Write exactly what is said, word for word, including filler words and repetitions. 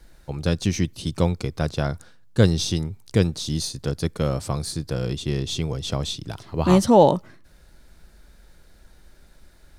我们再继续提供给大家更新更及时的这个房市的一些新闻消息啦，好不好？没错。